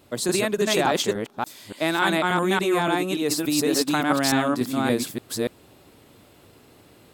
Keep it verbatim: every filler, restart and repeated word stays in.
So the end of the chapter, and I'm, I'm reading out of the E S V this time around, if you guys fix it.